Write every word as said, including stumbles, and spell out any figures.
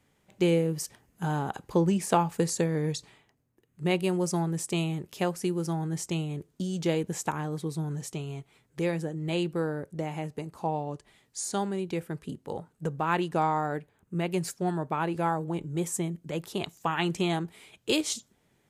detectives, uh, police officers. Megan was on the stand. Kelsey was on the stand. E J, the stylist, was on the stand. There's a neighbor that has been called. So many different people. The bodyguard, Megan's former bodyguard, went missing. They can't find him. It's